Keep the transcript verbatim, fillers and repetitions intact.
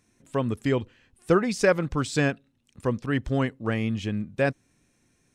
from the field, thirty-seven percent from three-point range, and that